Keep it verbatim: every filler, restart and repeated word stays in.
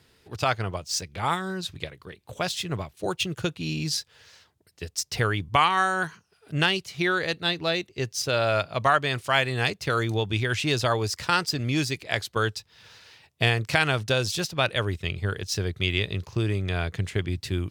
We're talking about cigars. We got a great question about fortune cookies. It's Terry Bar night here at Nightlight. It's uh, a bar band Friday night. Terry will be here. She is our Wisconsin music expert and kind of does just about everything here at Civic Media, including uh, contribute to